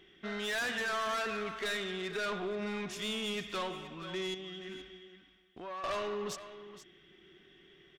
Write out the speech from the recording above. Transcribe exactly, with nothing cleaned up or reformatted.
يجعل كيدهم في تضليل وأرسل